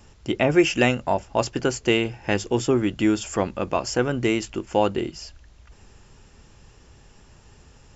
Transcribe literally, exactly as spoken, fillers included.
the average length of hospital stay has also reduced from about seven days to four days